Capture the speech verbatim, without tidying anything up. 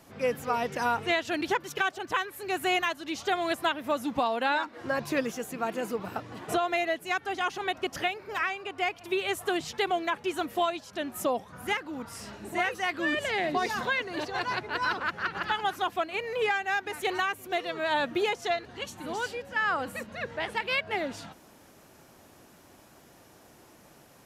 Geht's weiter. Sehr schön. Ich habe dich gerade schon tanzen gesehen, also die Stimmung ist nach wie vor super, oder? Ja, natürlich ist sie weiter super. So Mädels, ihr habt euch auch schon mit Getränken eingedeckt. Wie ist die Stimmung nach diesem feuchten Zug? Sehr gut. Sehr, sehr gut. Feuchtfröhlich, ja. Oder? Genau. Jetzt machen wir uns noch von innen hier, ne? Ein bisschen nass mit dem äh, Bierchen. Richtig. So sieht's aus. Besser geht nicht.